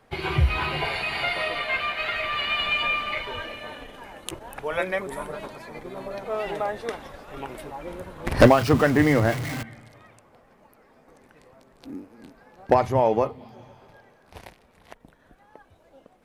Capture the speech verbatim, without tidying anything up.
Himanshu continue है। पांचवा over,